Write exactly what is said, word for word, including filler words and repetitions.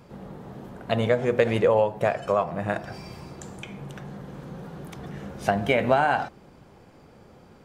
อันนี้ก็คือเป็นวิดีโอแกะกล่องนะฮะสังเกตว่า